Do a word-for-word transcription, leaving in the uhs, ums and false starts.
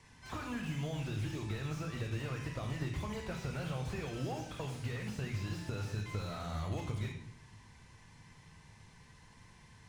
Connu du monde des videogames, il a d'ailleurs été parmi les premiers personnages à entrer au Walk of Game, ça existe, c'est un Walk of Game.